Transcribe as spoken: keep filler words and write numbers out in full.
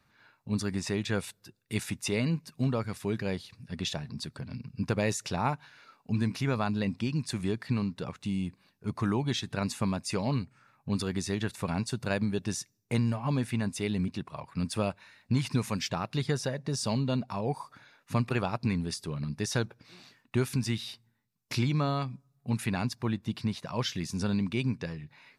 unsere Gesellschaft effizient und auch erfolgreich gestalten zu können. Und dabei ist klar, um dem Klimawandel entgegenzuwirken und auch die ökologische Transformation unserer Gesellschaft voranzutreiben, wird es enorme finanzielle Mittel brauchen. Und zwar nicht nur von staatlicher Seite, sondern auch von privaten Investoren. Und deshalb dürfen sich Klima- und Finanzpolitik nicht ausschließen, sondern im Gegenteil.